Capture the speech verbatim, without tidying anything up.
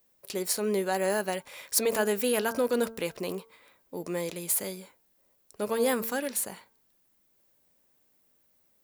Ett liv som nu är över, som inte hade velat någon upprepning, omöjlig i sig. Någon jämförelse.